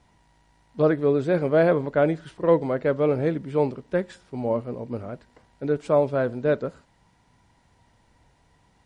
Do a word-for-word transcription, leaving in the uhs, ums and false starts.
Wat ik wilde zeggen, wij hebben elkaar niet gesproken, maar ik heb wel een hele bijzondere tekst vanmorgen op mijn hart. En dat is Psalm vijfendertig.